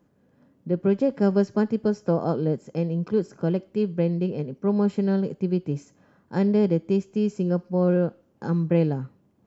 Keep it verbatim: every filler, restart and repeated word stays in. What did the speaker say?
the project covers multiple store outlets and includes collective branding and promotional activities under the Tasty Singapore umbrella